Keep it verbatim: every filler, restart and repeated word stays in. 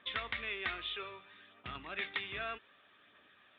স্বপ্নে আসো আমার টিয়া